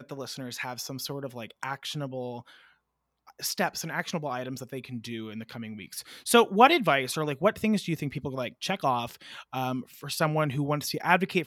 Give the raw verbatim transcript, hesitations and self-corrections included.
the listeners have some sort of like actionable steps and actionable items that they can do in the coming weeks. So what advice or like what things do you think people like check off um, for someone who wants to advocate